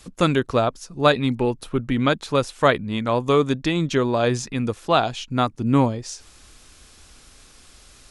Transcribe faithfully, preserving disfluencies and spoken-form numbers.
thunderclaps, lightning bolts would be much less frightening, although the danger lies in the flash, not the noise.